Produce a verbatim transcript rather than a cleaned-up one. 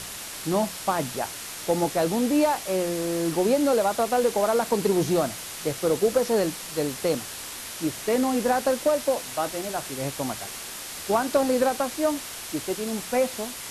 no falla. Como que algún día el gobierno le va a tratar de cobrar las contribuciones. Despreocúpese del, del tema. Si usted no hidrata el cuerpo, va a tener acidez estomacal. ¿Cuánto es la hidratación? Si usted tiene un peso